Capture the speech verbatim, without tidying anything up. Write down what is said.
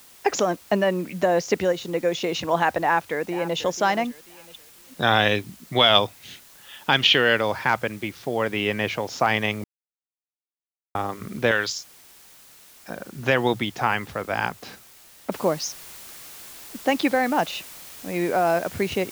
Excellent. And then the stipulation negotiation will happen after the after initial the signing? Uh, well, I'm sure it'll happen before the initial signing. Um, there's, uh, there will be time for that. Of course. Thank you very much. We uh, appreciate